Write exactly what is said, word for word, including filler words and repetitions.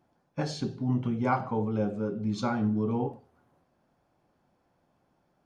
S. Jakovlev Design Bureau